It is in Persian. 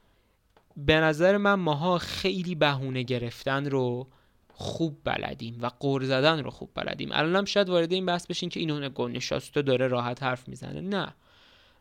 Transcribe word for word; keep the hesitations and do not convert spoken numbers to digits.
به نظر من ماها خیلی بهونه گرفتن رو خوب بلدیم و قور زدن رو خوب بلدیم. الانم شاید وارد این بحث بشین که این اون گل نشسته داره راحت حرف میزنه. نه،